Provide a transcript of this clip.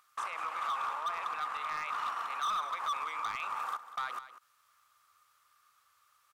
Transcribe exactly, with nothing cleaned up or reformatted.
Xem luôn cái cần của S mười lăm Ti hai thì nó là một cái cần nguyên bản và